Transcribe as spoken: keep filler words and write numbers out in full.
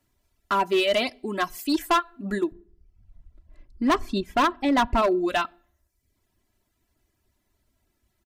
Avere una fifa blu. La fifa è la paura.